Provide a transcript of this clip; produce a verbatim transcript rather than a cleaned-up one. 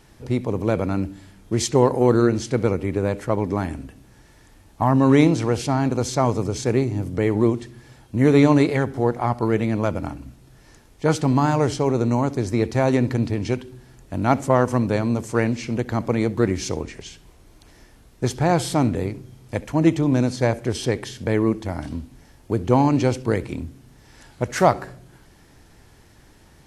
The people of Lebanon restore order and stability to that troubled land. Our Marines are assigned to the south of the city of Beirut, near the only airport operating in Lebanon. Just a mile or so to the north is the Italian contingent, and not far from them the French and a company of British soldiers. This past Sunday, at twenty-two minutes after six Beirut time, with dawn just breaking, a truck